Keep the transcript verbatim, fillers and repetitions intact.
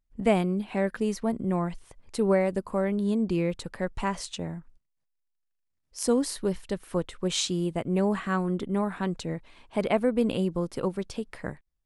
Then Heracles went north to where the Coryneian deer took her pasture. So swift of foot was she that no hound nor hunter had ever been able to overtake her.